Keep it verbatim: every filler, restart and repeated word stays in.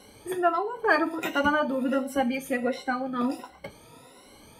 Ainda não compraram porque eu tava na dúvida, eu não sabia se ia gostar ou não.